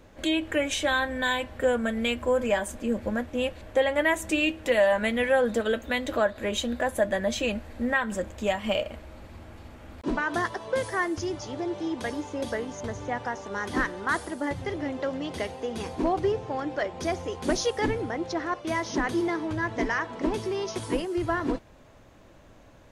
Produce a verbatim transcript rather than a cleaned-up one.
के कृषान नायक मन्ने को रियासती हुकूमत ने Telangana state mineral development corporation का सदरनशीन नामजद किया है। बाबा अकबर खान जी जीवन की बड़ी से बड़ी समस्या का समाधान मात्र बहत्तर घंटों में करते हैं, वो भी फोन पर। जैसे वशीकरण, मनचाहा प्यार, शादी न होना, तलाक, गृह क्लेश, प्रेम विवाह।